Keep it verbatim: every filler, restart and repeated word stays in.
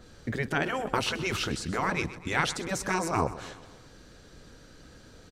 Секретарю, ошибившись, говорит: я ж тебе сказал.